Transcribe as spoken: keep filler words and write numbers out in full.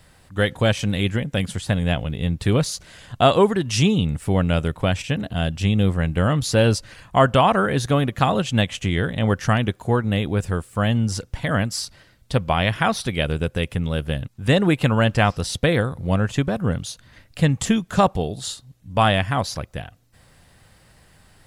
Great question, Adrian. Thanks for sending that one in to us. Uh, over to Jean for another question. Uh, Jean over in Durham says, our daughter is going to college next year, and we're trying to coordinate with her friends' parents to buy a house together that they can live in. Then we can rent out the spare one or two bedrooms. Can two couples buy a house like that?